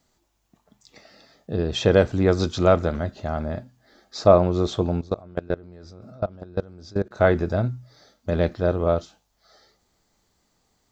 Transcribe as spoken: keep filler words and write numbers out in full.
E, şerefli yazıcılar demek. Yani sağımıza solumuza amellerimizi, amellerimizi kaydeden melekler var.